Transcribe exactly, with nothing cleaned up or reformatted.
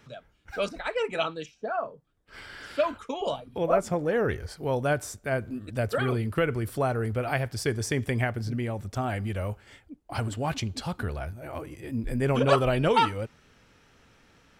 them. So I was like, I got to get on this show. So cool. I well, that's it. hilarious. Well, that's that that's True. really incredibly flattering. But I have to say the same thing happens to me all the time. You know, I was watching Tucker last night, and, and they don't know that I know you.